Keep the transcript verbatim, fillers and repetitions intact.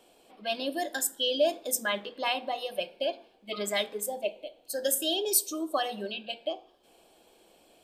Whenever a scalar is multiplied by a vector, the result is a vector. So the same is true for a unit vector.